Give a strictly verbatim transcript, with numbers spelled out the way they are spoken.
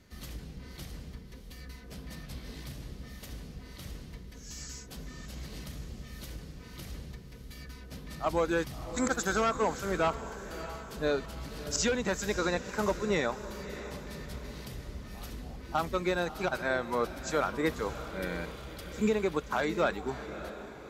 아, 뭐 이제 튕겨서 죄송할 건 없습니다. 네, 지연이 됐으니까 그냥 킥한 것 뿐이에요. 다음 경기에는 킥 안, 에, 뭐 지연 안 되겠죠. 예. 튕기는 게 뭐 다이도 아니고.